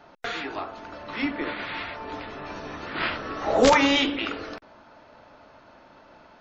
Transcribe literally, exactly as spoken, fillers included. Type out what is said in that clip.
Випил? Хуй пил.